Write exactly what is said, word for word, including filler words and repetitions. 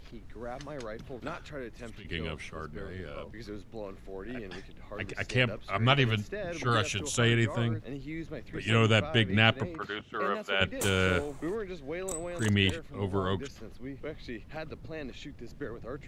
he grabbed my rifle, not try to attempt Speaking to kill of Chardonnay, uh, because it was blowing forty, and we could hardly I, I can't. I'm not even Instead, sure I should say anything. And he used my but you know that big Napa producer of that uh, so we weren't just wailing away creamy over oak. We actually had the plan to shoot this bear with archery.